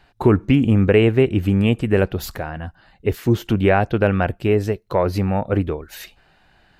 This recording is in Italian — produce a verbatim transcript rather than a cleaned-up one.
Colpì in breve i vigneti della Toscana e fu studiato dal marchese Cosimo Ridolfi.